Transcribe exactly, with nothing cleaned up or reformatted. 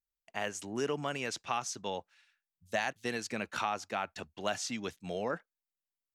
as little money as possible, that then is going to cause God to bless you with more.